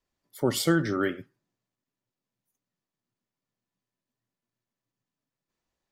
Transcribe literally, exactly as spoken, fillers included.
For surgery.